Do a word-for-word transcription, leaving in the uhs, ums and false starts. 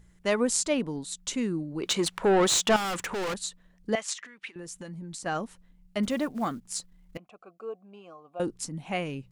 There were stables, too, which his poor starved horse, less scrupulous than himself, entered at once, and took a good meal of oats and hay.